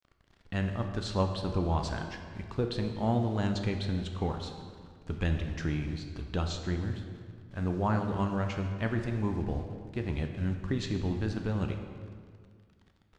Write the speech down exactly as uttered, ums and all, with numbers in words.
and up the slopes of the Wasatch, eclipsing all the landscapes in its course, the bending trees, the dust streamers, and the wild onrush of everything movable, giving it an appreciable visibility.